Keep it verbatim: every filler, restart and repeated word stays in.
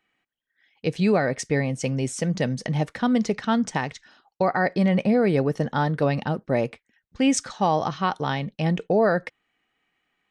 If you are experiencing these symptoms and have come into contact or are in an area with an ongoing outbreak, please call a hotline and or